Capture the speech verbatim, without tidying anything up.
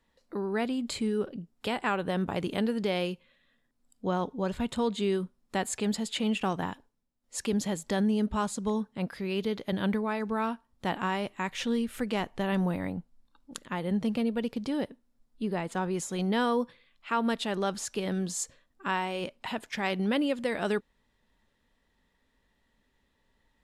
ready to get out of them by the end of the day. Well, what if I told you that Skims has changed all that? Skims has done the impossible and created an underwire bra that I actually forget that I'm wearing. I didn't think anybody could do it. You guys obviously know how much I love Skims. I have tried many of their other